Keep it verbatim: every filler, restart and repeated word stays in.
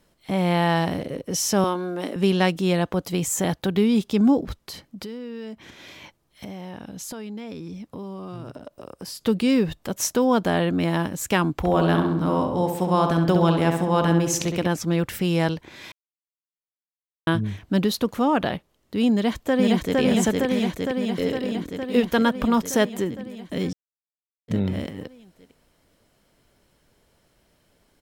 eh, som vill agera på ett visst sätt och du gick emot. Du eh, sa ju nej och stod ut att stå där med skampålen och, och få vara den dåliga, få vara den misslyckade, den som har gjort fel. Mm. Men du stod kvar där. Du inrättade inte det. Utan att på något sätt... Mm.